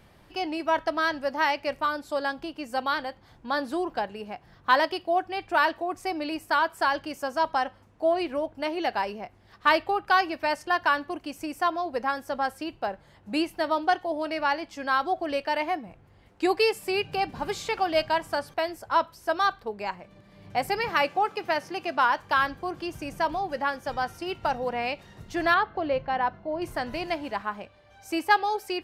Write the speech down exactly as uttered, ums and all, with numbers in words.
के निवर्तमान विधायक इरफान सोलंकी की जमानत मंजूर कर ली है। हालांकि कोर्ट ने ट्रायल कोर्ट से मिली सात साल की सजा पर कोई रोक नहीं लगाई है। हाईकोर्ट का यह फैसला कानपुर की सीसामऊ विधानसभा सीट पर बीस नवंबर को होने वाले चुनावों को लेकर अहम है, क्योंकि इस सीट के भविष्य को लेकर सस्पेंस अब समाप्त हो गया है। ऐसे में हाईकोर्ट के फैसले के बाद कानपुर की सीसामऊ विधानसभा सीट पर हो रहे चुनाव को लेकर अब कोई संदेह नहीं रहा है। सीसामऊ सीट